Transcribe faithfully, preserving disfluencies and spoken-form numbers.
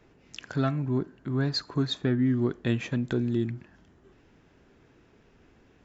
Klang Road West Coast Ferry Road and Shenton Lane